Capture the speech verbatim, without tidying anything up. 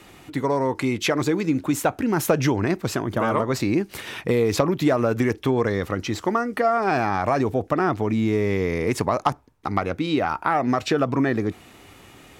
Tutti coloro che ci hanno seguito in questa prima stagione, possiamo chiamarla Vero. così. Eh, saluti al direttore Francesco Manca, a Radio Pop Napoli e insomma a, a Maria Pia, a Marcella Brunelli che